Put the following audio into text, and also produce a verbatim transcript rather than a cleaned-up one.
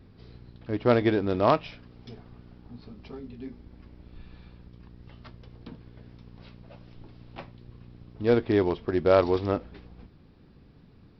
Are you trying to get it in the notch? Yeah, that's what I'm trying to do. The other cable was pretty bad, wasn't it?